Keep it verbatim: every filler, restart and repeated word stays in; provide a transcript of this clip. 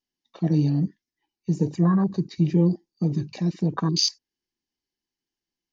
Kottayam is the thronal cathedral of the Catholicos.